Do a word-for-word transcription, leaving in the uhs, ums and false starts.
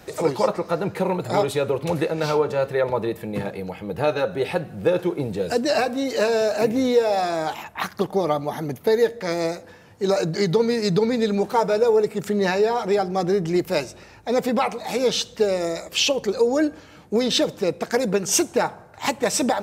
كرة القدم كرمت بروسيا دورتموند لأنها واجهت ريال مدريد في النهائي. محمد هذا بحد ذاته إنجاز. هذه هذه حق الكرة محمد. فريق يدومين المقابلة ولكن في النهاية ريال مدريد اللي فاز. أنا في بعض الأحيان شفت في الشوط الأول وين شفت تقريبا ستة حتى سبع